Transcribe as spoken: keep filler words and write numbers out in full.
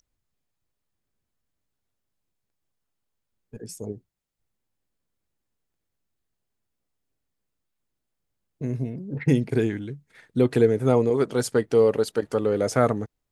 Estoy. Ujú. Increíble. Lo que le meten a uno respecto, respecto a lo de las armas.